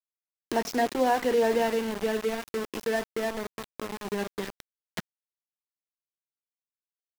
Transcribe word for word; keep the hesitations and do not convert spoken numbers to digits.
Matxinatuak herrialdearen erdialdean isolatzea normalizatu behar dela.